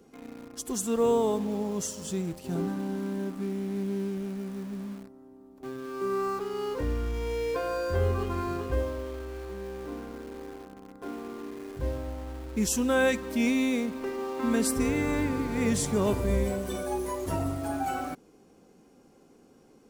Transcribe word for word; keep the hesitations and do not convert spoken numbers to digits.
στους δρόμους ζητιανεύει. Ήσουν εκεί μες στη σιωπή,